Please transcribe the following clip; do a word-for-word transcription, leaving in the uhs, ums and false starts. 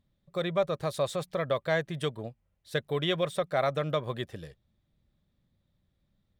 କରିବା ତଥା ସଶସ୍ତ୍ର ଡକାୟତି ଯୋଗୁଁ ସେ କୋଡ଼ିଏ ବର୍ଷ କାରାଦଣ୍ଡ ଭୋଗିଥିଲେ ।